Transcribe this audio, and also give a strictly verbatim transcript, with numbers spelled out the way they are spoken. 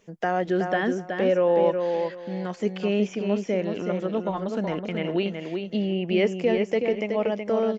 estaba Just Dance, pero no sé qué hicimos, el, nosotros lo jugamos en el, en el Wii, y vi es que ahorita que tengo rato